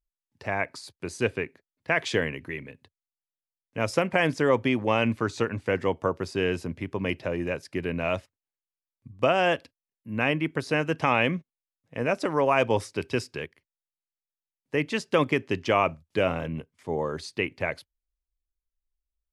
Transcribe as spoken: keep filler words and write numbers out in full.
tax-specific tax sharing agreement. Now, sometimes there will be one for certain federal purposes, and people may tell you that's good enough. But ninety percent of the time, and that's a reliable statistic, they just don't get the job done for state tax